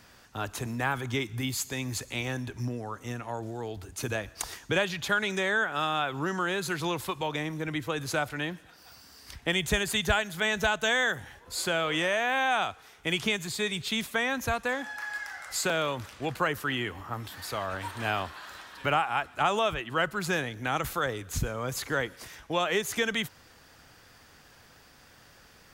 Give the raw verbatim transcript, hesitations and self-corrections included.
Uh, to navigate these things and more in our world today. But as you're turning there, uh, rumor is there's a little football game going to be played this afternoon. Any Tennessee Titans fans out there? So yeah. Any Kansas City Chiefs fans out there? So we'll pray for you. I'm sorry, no. But I, I, I love it, representing, not afraid, so that's great. Well, it's going to be